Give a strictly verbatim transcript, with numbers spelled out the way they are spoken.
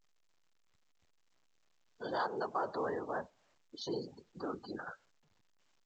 Жанна Бадоева. Жизнь других.